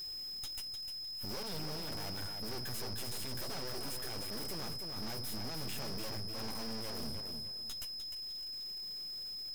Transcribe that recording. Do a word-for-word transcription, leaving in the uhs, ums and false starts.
yanayin wannan rana zai kasance cikin kadawar iska da ni'ima a maki goma sha biyar na ma'aunin yanayi.